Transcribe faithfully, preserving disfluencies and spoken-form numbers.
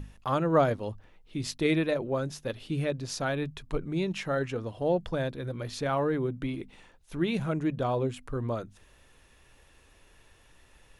On arrival, he stated at once that he had decided to put me in charge of the whole plant and that my salary would be three hundred dollars per month.